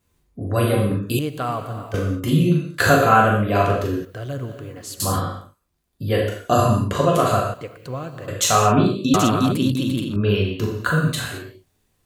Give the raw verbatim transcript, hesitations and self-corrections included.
वयम् एतावन्तं दीर्घकालं यावत् दलरूपेण स्मः यत् अहं भवतः त्यक्त्वा गच्छामि इति मे दुःखं जायते।